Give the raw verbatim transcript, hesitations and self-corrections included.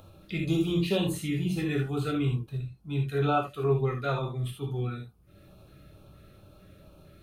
E De Vincenzi rise nervosamente, mentre l'altro lo guardava con stupore.